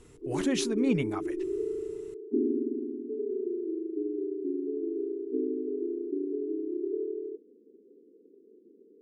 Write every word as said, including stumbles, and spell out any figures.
What is the meaning of it?